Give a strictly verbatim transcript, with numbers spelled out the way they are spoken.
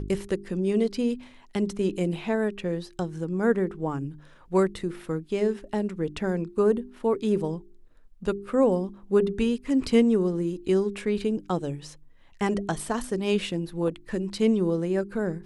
if the community and the inheritors of the murdered one were to forgive and return good for evil, the cruel would be continually ill-treating others, and assassinations would continually occur.